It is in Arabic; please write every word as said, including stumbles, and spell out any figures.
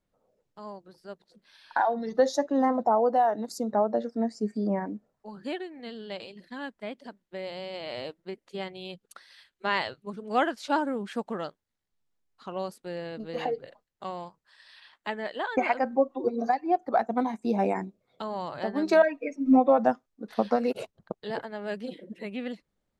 اه بالظبط. او مش ده الشكل اللي انا متعوده نفسي متعوده اشوف نفسي فيه يعني. وغير ان ال- الخامة بتاعتها ب... بت يعني مع مجرد شهر وشكرا، خلاص ب... ب... دي حقيقة. ب... اه انا لا في انا حاجات برضو الغاليه بتبقى ثمنها فيها يعني. اه طب انا وانتي م- رايك ايه في الموضوع ده؟ بتفضلي ايه؟ لا انا بجيب بجيب